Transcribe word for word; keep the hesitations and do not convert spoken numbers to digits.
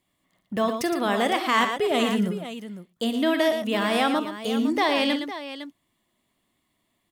Doctor വളരെ happy ആയിരുന്നു. എന്നോട് വ്യായാമം എന്തായാലും